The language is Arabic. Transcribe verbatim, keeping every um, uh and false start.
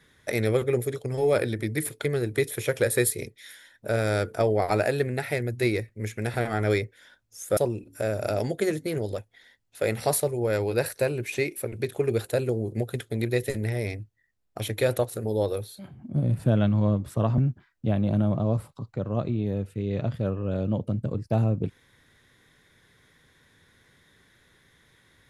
يعني الراجل المفروض يكون هو اللي بيضيف القيمة للبيت بشكل أساسي يعني. آه، أو على الأقل من الناحية المادية مش من الناحية المعنوية. فحصل آه، أو ممكن الاتنين والله. فإن حصل و- وده اختل بشيء فالبيت كله بيختل وممكن تكون دي بداية النهاية يعني. عشان كده طرحت الموضوع ده بس. فعلا هو بصراحة، يعني أنا أوافقك الرأي في آخر نقطة أنت قلتها.